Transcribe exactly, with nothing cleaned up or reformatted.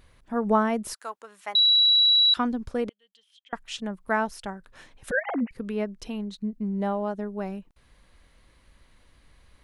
Her wide scope of vengeance contemplated the destruction of Graustark if her end could be obtained n no other way.